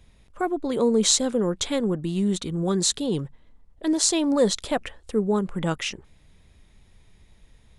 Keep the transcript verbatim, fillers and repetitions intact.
Probably only seven or ten would be used in one scheme, and the same list kept through one production.